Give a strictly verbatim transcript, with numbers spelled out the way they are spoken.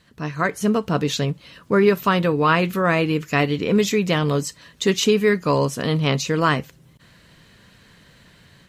by Heart Symbol Publishing, where you'll find a wide variety of guided imagery downloads to achieve your goals and enhance your life.